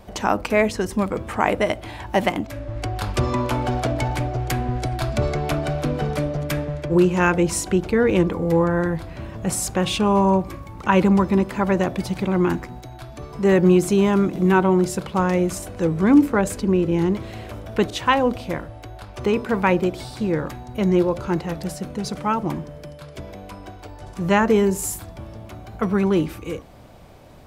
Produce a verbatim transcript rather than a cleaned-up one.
childcare, so it's more of a private event. We have a speaker and or a special item we're going to cover that particular month. The museum not only supplies the room for us to meet in, but childcare. They provide it here, and they will contact us if there's a problem. That is a relief. It,